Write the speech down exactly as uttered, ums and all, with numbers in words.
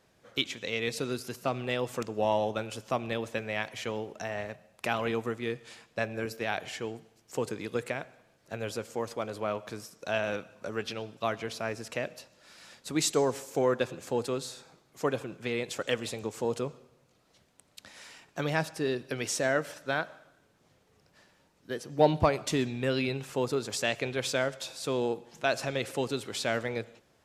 each of the areas. So there's the thumbnail for the wall, then there's a thumbnail within the actual uh, gallery overview, then there's the actual photo that you look at, and there's a fourth one as well, because uh, original larger size is kept. So we store four different photos, four different variants for every single photo. And we have to, and we serve that. That's one point two million photos a second are served. So that's how many photos we're serving